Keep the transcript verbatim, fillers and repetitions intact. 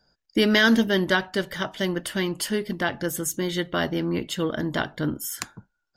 The amount of inductive coupling between two conductors is measured by their mutual inductance.